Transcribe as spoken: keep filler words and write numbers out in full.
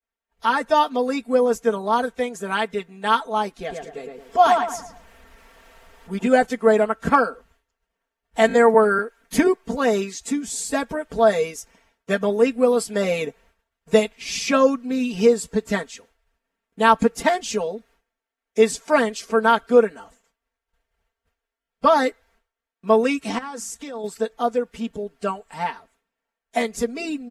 I thought Malik Willis did a lot of things that I did not like yesterday. But we do have to grade on a curve. And there were two plays, two separate plays that Malik Willis made that showed me his potential. Now, potential is French for not good enough. But Malik has skills that other people don't have. And to me,